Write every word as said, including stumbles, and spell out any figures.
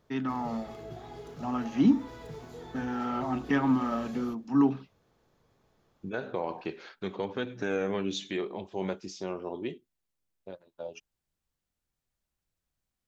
dans, dans notre vie euh, en termes de boulot. D'accord, ok. Donc en fait, euh, moi je suis informaticien aujourd'hui. Euh,